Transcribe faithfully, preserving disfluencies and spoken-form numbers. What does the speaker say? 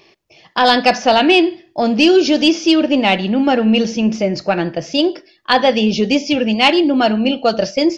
A l'encapçalament, on diu Judici ordinari número mil cinc-cents quaranta-cinc, ha de dir Judici ordinari número mil quatre-cents